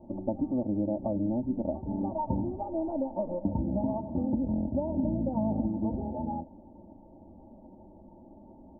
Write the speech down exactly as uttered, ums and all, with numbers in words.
Paquito de Rivera, Aguinaldo y Terraza.